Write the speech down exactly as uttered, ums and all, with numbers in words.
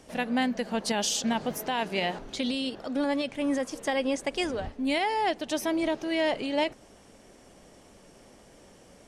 Fragmenty chociaż na podstawie. Czyli oglądanie ekranizacji wcale nie jest takie złe? Nie, to czasami ratuje i lek.